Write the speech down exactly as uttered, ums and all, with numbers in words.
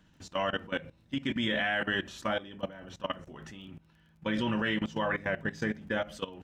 starter, but he could be an average, slightly above average starter for a team. But he's on the Ravens, who already had great safety depth, so